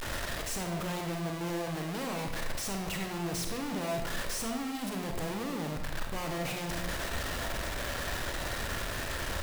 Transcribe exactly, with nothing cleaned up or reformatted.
Some grinding the mill in the mill, some turning the spindle, some weaving at the loom, while their hands